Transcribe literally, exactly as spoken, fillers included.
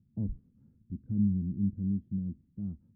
of becoming an international star.